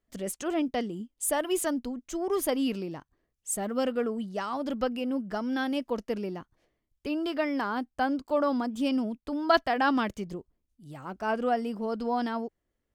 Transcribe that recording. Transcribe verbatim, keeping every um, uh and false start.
ರೆಸ್ಟೋರೆಂಟಲ್ಲಿ ಸರ್ವಿಸ್ ಅಂತೂ ಚೂರೂ ಸರಿ ಇರ್ಲಿಲ್ಲ. ಸರ್ವರ್‌ಗಳು ಯಾವ್ದ್ರ ಬಗ್ಗೆನೂ ಗಮ್ನನೇ ಕೊಡ್ತಿರ್ಲಿಲ್ಲ, ತಿಂಡಿಗಳ್ನ ತಂದ್ಕೊಡೋ ಮಧ್ಯೆನೂ ತುಂಬಾ ತಡ ಮಾಡ್ತಿದ್ರು. ಯಾಕಾದ್ರೂ ಅಲ್ಲಿಗ್ ಹೋದ್ವೋ ನಾವು.